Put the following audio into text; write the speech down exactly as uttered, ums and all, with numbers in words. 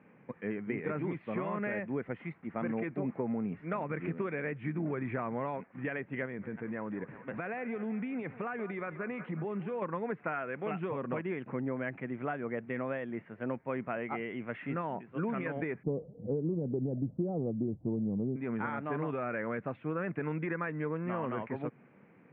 eh, in trasmissione, giusto, no? Cioè, due fascisti fanno tu, un comunista. No, perché tu ne reggi due, diciamo, no? Dialetticamente intendiamo dire. Beh. Valerio Lundini e Flavio Di Vazzanecchi, buongiorno, come state? Buongiorno. Puoi dire il cognome anche di Flavio, che è De Novellis, se no poi pare che ah, i fascisti... No, lui mi ha detto, eh, lui mi ha, mi ha diffidato a dire il suo cognome. Io mi sono ah, attenuto no, no. alla regola, assolutamente non dire mai il mio cognome, no, no, perché...